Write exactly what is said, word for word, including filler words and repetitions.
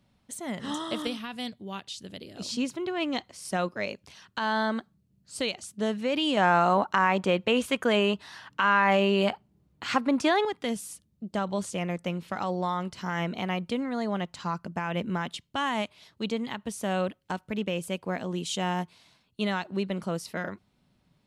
if they haven't watched the video. She's been doing so great. Um, so yes, the video I did, basically, I have been dealing with this double standard thing for a long time, and I didn't really want to talk about it much, but we did an episode of Pretty Basic where Alicia, you know, we've been close for